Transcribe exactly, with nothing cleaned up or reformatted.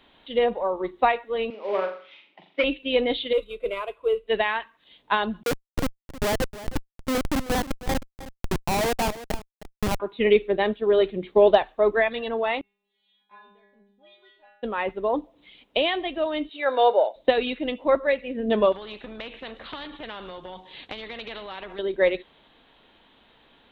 initiative or recycling or a safety initiative, you can add a quiz to that. Um, all about an opportunity for them to really control that programming in a way. Um, they're completely customizable, and they go into your mobile. So you can incorporate these into mobile. You can make some content on mobile, and you're going to get a lot of really great experience.